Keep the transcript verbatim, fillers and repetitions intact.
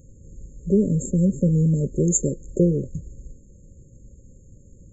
Go and find for me my bracelet, go.